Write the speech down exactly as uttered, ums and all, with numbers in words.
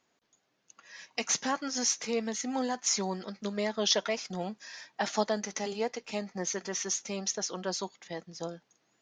Expertensysteme, Simulation und numerische Rechnung erfordern detaillierte Kenntnisse des Systems, das untersucht werden soll.